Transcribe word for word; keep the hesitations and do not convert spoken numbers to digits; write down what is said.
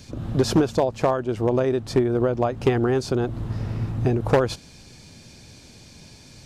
dismissed all charges related to the red light camera incident, and of course